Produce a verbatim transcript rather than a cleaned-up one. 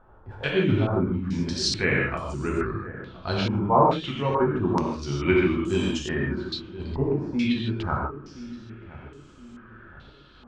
If ever you have an evening to spare up the river, I should advise to drop into one of the little village inns and take a seat in the town.